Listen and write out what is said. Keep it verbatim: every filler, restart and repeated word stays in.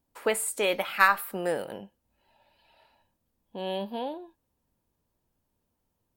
twisted half moon. Mm-hmm.